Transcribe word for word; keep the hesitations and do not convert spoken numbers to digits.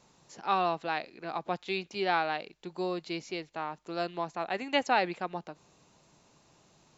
out of like the opportunity lah like to go J_C and stuff to learn more stuff I think that's why I become more talk